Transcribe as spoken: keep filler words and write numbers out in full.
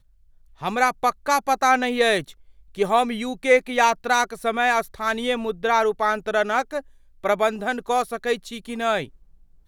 हमरा पक्का पता नहि अछि कि हम यूकेक यात्राक समय स्थानीय मुद्रा रूपान्तरणक प्रबन्धन कऽ सकैत छी कि नहि।